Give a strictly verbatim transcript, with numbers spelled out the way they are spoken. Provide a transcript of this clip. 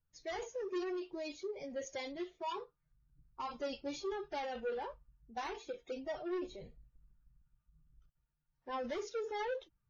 Express the given equation in the standard form of the equation of parabola by shifting the origin. Now this result